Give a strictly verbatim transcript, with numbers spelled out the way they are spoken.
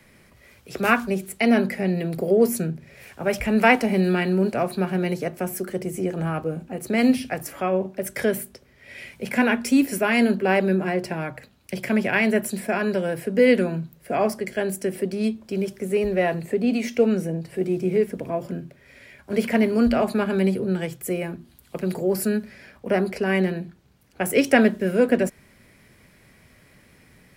Ich mag nichts ändern können im Großen, aber ich kann weiterhin meinen Mund aufmachen, wenn ich etwas zu kritisieren habe. Als Mensch, als Frau, als Christ. Ich kann aktiv sein und bleiben im Alltag. Ich kann mich einsetzen für andere, für Bildung, für Ausgegrenzte, für die, die nicht gesehen werden, für die, die stumm sind, für die, die Hilfe brauchen. Und ich kann den Mund aufmachen, wenn ich Unrecht sehe, ob im Großen oder im Kleinen. Was ich damit bewirke, dass